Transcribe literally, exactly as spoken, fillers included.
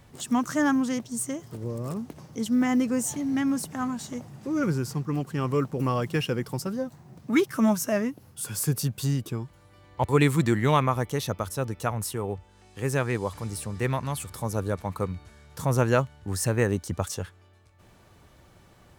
Je m'entraîne à manger épicé. Voilà. Et je me mets à négocier même au supermarché. Ouais, vous avez simplement pris un vol pour Marrakech avec Transavia. Oui, comment vous savez? Ça, c'est typique, hein. Enrôlez-vous de Lyon à Marrakech à partir de quarante-six euros. Réservez voire conditions dès maintenant sur transavia point com. Transavia, vous savez avec qui partir.